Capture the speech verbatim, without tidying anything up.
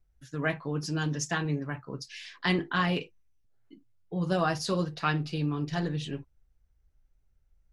the records and understanding the records. And I, although I saw the Time team on television,